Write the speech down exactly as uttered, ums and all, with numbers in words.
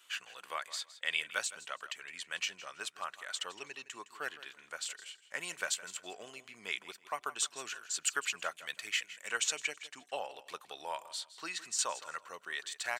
Advice. Any investment opportunities mentioned on this podcast are limited to accredited investors. Any investments will only be made with proper disclosure, subscription documentation, and are subject to all applicable laws. Please consult an appropriate tax